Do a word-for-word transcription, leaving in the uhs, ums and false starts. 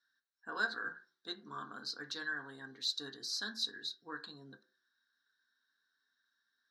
However, big mamas are generally understood as sensors working in the